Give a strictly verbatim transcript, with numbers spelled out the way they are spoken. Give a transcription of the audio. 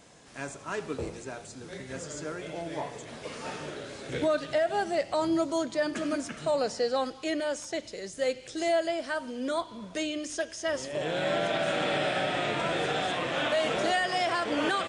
as I believe is absolutely necessary, or what? Whatever the honourable gentleman's policies on inner cities, they clearly have not been successful. Yeah. They clearly have not